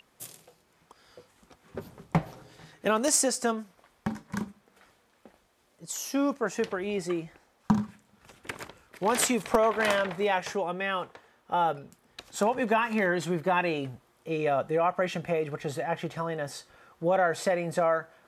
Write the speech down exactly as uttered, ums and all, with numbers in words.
And on this system, it's super, super easy. Once you've programmed the actual amount, um, so what we've got here is we've got a, a uh, the operation page, which is actually telling us what our settings are.